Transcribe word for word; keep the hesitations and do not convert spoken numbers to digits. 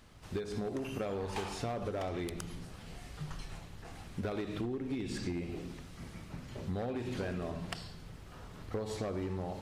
gdje smo upravo se sabrali da liturgijski, molitveno proslavimo